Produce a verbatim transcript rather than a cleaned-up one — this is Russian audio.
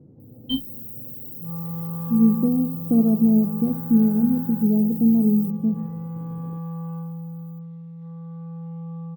Видео «Кто родной отец Миланы из Ягоды Малинки».